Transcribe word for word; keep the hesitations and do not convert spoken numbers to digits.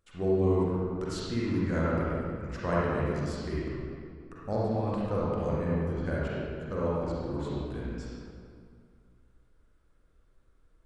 rolled over, but speedily got up again and tried to make his escape. But Altamont fell upon him with his hatchet and cut off his dorsal fins.